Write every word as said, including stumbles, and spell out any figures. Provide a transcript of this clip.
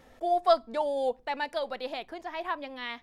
กูฝึกอยู่แต่มาเกิดอุบัติเหตุขึ้นจะให้ทำยังไง